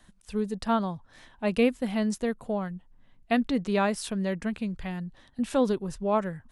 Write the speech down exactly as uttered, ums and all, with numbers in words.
through the tunnel. I gave the hens their corn, emptied the ice from their drinking pan, and filled it with water.